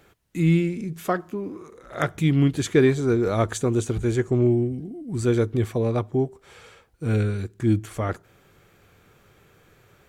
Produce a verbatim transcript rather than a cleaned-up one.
E, de facto, há aqui muitas carências. Há a questão da estratégia, como o Zé já tinha falado há pouco, uh, que, de facto,